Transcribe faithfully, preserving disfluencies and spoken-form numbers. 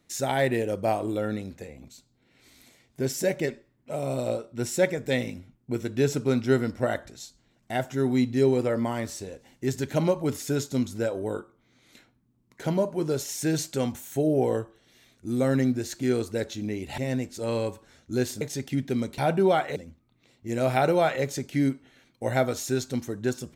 excited about learning things. The second, uh, the second thing with a discipline-driven practice, after we deal with our mindset, is to come up with systems that work. Come up with a system for learning the skills that you need. Mechanics of, listen, execute the mechanics. How do I, you know, how do I execute or have a system for discipline?